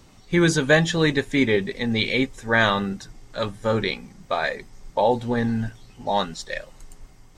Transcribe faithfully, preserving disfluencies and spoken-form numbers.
He was eventually defeated in the eighth round of voting by Baldwin Lonsdale.